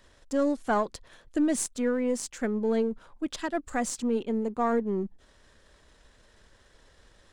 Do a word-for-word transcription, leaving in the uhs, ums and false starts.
still felt the mysterious trembling which had oppressed me in the garden.